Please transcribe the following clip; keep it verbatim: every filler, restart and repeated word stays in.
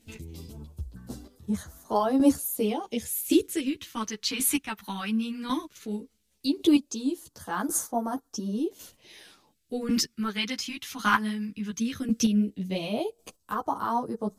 Ich freue mich sehr. Ich sitze heute vor der Jessica Bräuninger von Intuitiv Transformativ. Und wir reden heute vor allem über dich und deinen Weg, aber auch über